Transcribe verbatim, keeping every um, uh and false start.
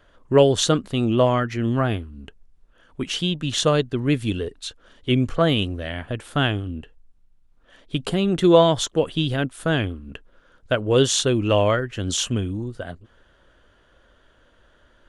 roll something large and round, which he beside the rivulet, in playing there, had found. He came to ask what he had found, that was so large and smooth, and